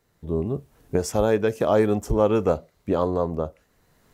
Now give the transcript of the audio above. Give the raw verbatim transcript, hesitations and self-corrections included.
olduğunu ve saraydaki ayrıntıları da bir anlamda